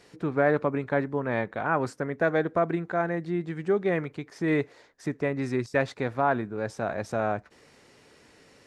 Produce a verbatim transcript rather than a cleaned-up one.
Muito velho pra brincar de boneca. Ah, você também tá velho pra brincar, né, de, de videogame. O que que você, que você tem a dizer? Você acha que é válido essa, essa